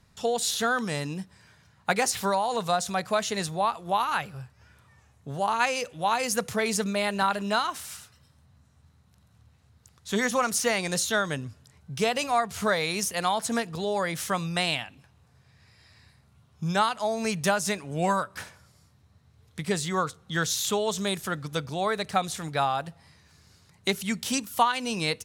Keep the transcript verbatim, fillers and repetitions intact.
whole sermon, I guess for all of us, my question is why? Why? Why, why is the praise of man not enough? So here's what I'm saying in this sermon. Getting our praise and ultimate glory from man not only doesn't work, because your, your soul's made for the glory that comes from God, if you keep finding it